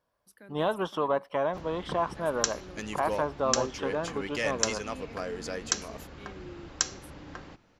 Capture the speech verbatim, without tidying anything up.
نیاز به صحبت کردن با یک شخص ندارد. ترس از داوری شدن وجود ندارد.